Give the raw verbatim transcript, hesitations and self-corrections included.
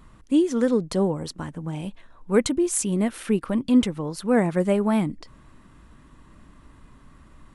These little doors, by the way, were to be seen at frequent intervals wherever they went.